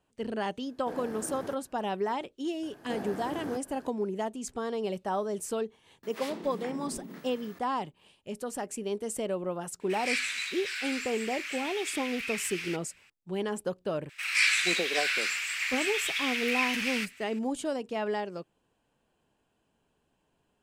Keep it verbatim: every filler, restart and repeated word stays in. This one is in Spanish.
ratito con nosotros para hablar y ayudar a nuestra comunidad hispana en el Estado del Sol de cómo podemos evitar estos accidentes cerebrovasculares y entender cuáles son estos signos. Buenas, doctor. Muchas gracias. Vamos a hablar, hay mucho de qué hablar, doctor.